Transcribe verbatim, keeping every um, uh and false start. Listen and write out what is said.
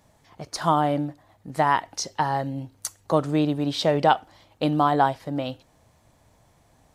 a time that um, God really, really showed up in my life for me.